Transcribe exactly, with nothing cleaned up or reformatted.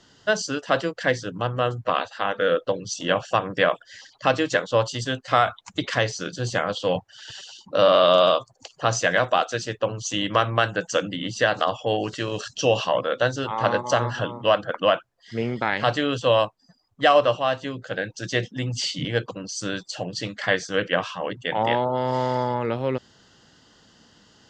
那时他就开始慢慢把他的东西要放掉，他就讲说，其实他一开始就想要说，呃，他想要把这些东西慢慢的整理一下，然后就做好的，但是他的账很啊，乱很乱，他明白。就是说要的话就可能直接另起一个公司重新开始会比较好一点点。哦，然后呢？